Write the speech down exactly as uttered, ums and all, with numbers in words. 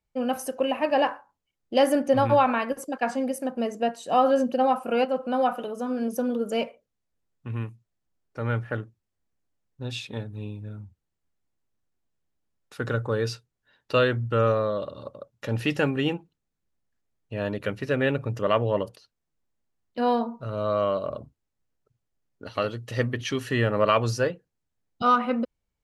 ونفس كل حاجة، لا. لازم مهم. تنوع مع جسمك عشان جسمك ما يثبتش. اه لازم تنوع في الرياضة وتنوع في الغذاء، النظام الغذائي. مهم. تمام، حلو. ماشي يعني، آه، فكرة كويسة. طيب، آه، كان في تمرين، يعني كان في تمرين أنا كنت بلعبه غلط. اه. آه، حضرتك تحب تشوفي أنا بلعبه إزاي؟ اه احب.